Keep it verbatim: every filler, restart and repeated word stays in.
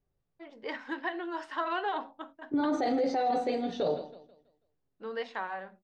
de Deus, mas não gostava, não. Não, você não deixava você ir no show. Não deixaram.